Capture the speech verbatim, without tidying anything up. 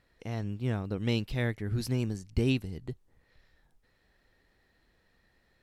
And, you know, the main character, whose name is David,